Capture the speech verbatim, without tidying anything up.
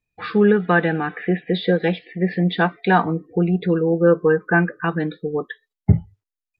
Hochschule war der marxistische Rechtswissenschaftler und Politologe Wolfgang Abendroth.